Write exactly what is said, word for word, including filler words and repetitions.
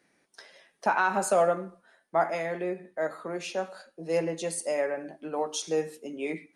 Tá áthas orm mar airliú ar chruaiseach mhéilídeas Éireann Lortshliv inniu.